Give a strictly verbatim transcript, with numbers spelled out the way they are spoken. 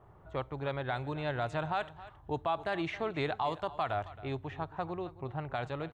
চট্টগ্রামের রাঙ্গুনিয়ার রাজারহাট ও পাবনার ঈশ্বরদীর আওতাপাড়ার এই উপশাখাগুলো প্রধান কার্যালয়